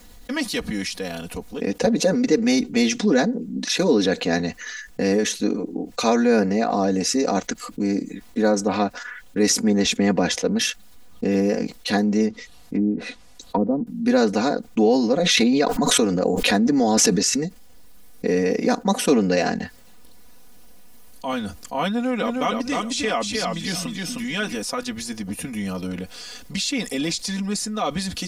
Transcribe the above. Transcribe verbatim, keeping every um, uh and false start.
Yemek yapıyor işte yani toplayıp. E, tabii canım bir de me- mecburen şey olacak yani. E, işte Corleone ailesi artık e, biraz daha resmileşmeye başlamış. E, kendi e, adam biraz daha doğal olarak şeyi yapmak zorunda. O kendi muhasebesini e, yapmak zorunda yani. Aynen. Aynen öyle. Aynen ben öyle. bir de ben bir şey abi, şey abi biliyorsun, biliyorsun dünya sadece bizde değil bütün dünyada öyle. Bir şeyin eleştirilmesinde abi bizim